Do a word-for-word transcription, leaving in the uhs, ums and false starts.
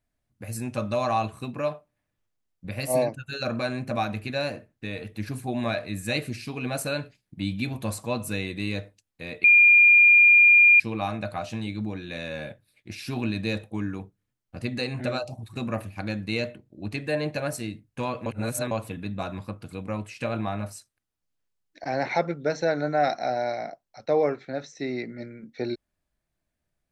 بحيث ان انت تدور على الخبره، بحيث ان انت اه. تقدر بقى ان انت بعد كده ت- تشوف هما ازاي في الشغل مثلا بيجيبوا تاسكات زي ديت. آه، الشغل عندك عشان يجيبوا ال- الشغل ديت كله. فتبدا ان انت بقى مم. تاخد خبره في الحاجات ديت، وتبدا ان انت مثلا تقعد مثلا تقعد في البيت بعد ما خدت خبره وتشتغل مع نفسك. انا حابب مثلا ان انا آه، اطور في نفسي من في